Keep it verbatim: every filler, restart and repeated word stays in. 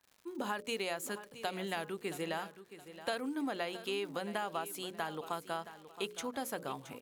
بھارتی ریاست تمل ناڈو کے ضلع تروونملائی کے وندا واسی تعلقہ کا ایک چھوٹا سا گاؤں ہے۔